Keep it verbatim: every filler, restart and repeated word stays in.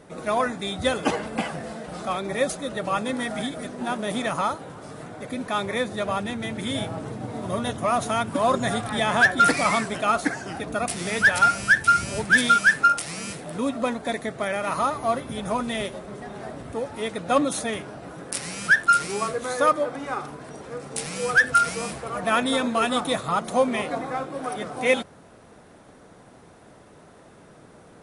Petrol diesel Congress के जमाने में भी इतना नहीं रहा, लेकिन कांग्रेस जमाने में भी उन्होंने थोड़ा सा गौर नहीं किया है कि इसका हम विकास की तरफ ले जाए। वो भी लूज बन करके पड़ा रहा और इन्होंने तो एकदम से सब अडानी अंबानी के हाथों में ये तेल